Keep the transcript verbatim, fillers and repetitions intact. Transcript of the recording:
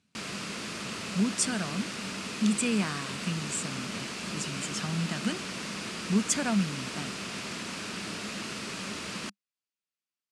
모처럼, 이제야 등이 있었는데 이 중에서 정답은 모처럼입니다.